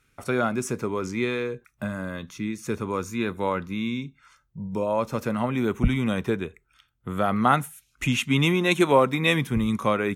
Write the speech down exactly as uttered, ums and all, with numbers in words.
هفته آینده سه تا بازی چی سه تا بازی واردی با تاتنهام، لیورپول و یونایتده و من پیش بینیم اینه که واردی نمیتونه این کارایی